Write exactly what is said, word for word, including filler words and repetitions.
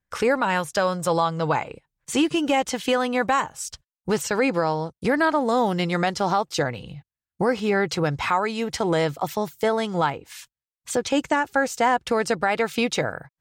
clear milestones along the way so you can get to feeling your best. With Cerebral, you're not alone in your mental health journey. We're here to empower you to live a fulfilling life. So take that first step towards a brighter future